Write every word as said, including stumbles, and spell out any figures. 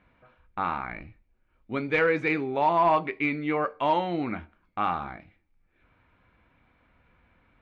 eye, when there is a log in your own eye?